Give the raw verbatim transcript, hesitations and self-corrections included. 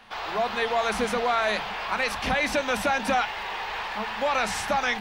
Rodney Wallace is away, and it's Case in the centre. And what a stunning